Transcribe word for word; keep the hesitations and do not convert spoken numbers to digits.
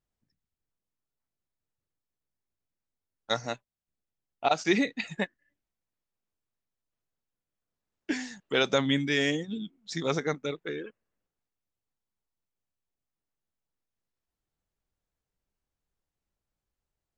Ajá. Ah, sí, pero también de él, si vas a cantar de él.